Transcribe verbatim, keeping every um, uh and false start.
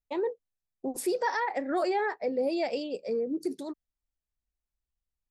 كامل. وفي بقى الرؤية اللي هي ايه، آه، ممكن تقول